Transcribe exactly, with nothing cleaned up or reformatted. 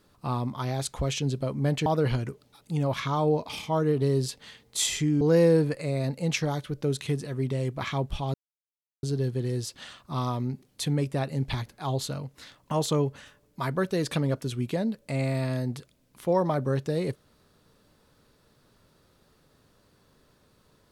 Um, I ask questions about mentor fatherhood, you know, how hard it is to live and interact with those kids every day, but how positive it is um, to make that impact also. Also, my birthday is coming up this weekend, and for my birthday, if